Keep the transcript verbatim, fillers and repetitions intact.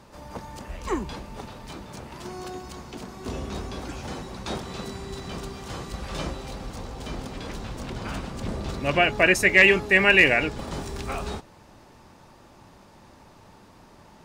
No, pa parece que hay un tema legal.